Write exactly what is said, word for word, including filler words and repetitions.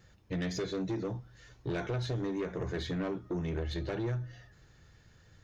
En este sentido, la clase media profesional universitaria